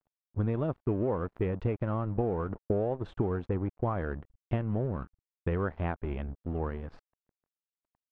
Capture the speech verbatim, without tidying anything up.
When they left the wharf, they had taken on board all the stores they required, and more. They were happy and glorious.